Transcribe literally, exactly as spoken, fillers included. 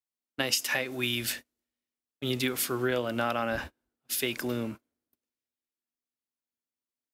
nice tight weave when you do it for real and not on a fake loom.